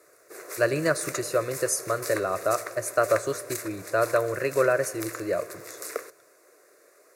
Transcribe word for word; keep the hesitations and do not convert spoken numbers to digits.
La linea successivamente smantellata è stata sostituita da un regolare servizio di autobus.